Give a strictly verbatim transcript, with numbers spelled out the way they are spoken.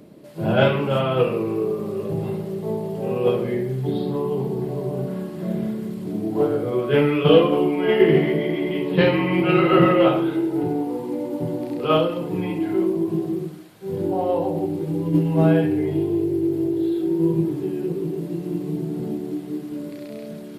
and I love you so. Well, then love me tender, love me true, all my dreams fulfill.